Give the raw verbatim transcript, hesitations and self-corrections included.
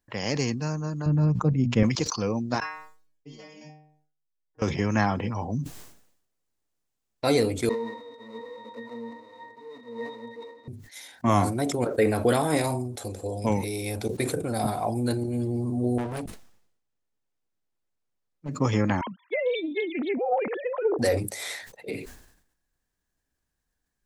Rẻ thì nó nó nó nó có đi kèm với chất lượng không ta? Thương hiệu nào thì ổn? Đó giờ còn chưa. Ờ. À, nói chung là tiền nào của đó hay không, thường thường ừ. thì tôi khuyến khích là ông nên mua mấy mấy cô hiệu nào đệm thì